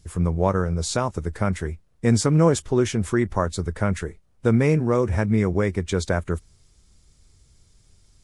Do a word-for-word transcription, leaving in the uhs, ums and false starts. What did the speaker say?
from the water in the south of the country, in some noise pollution-free parts of the country. The main road had me awake at just after